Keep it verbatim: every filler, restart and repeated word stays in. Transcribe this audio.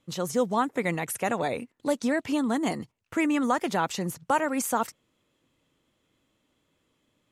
essentials you'll want for your next getaway, like European linen, premium luggage options, buttery soft